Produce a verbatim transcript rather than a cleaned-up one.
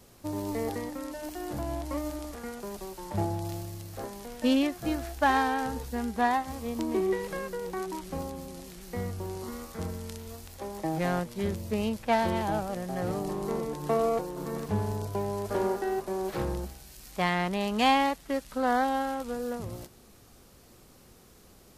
If you found somebody new, don't you think I ought to know? Dining at the club alone.